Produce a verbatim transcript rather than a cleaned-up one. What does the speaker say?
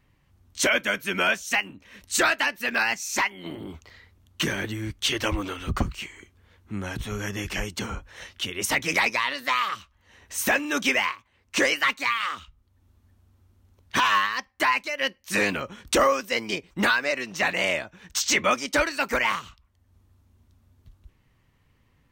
ちょっとつまさん、ちょっとつまさん。我流獣の呼吸。的がでかいと、切り裂きがいがあるぜ。三の牙、食い裂け。はぁ、たけるっつーの、当然に舐めるんじゃねえよ。乳もぎ取るぞこら。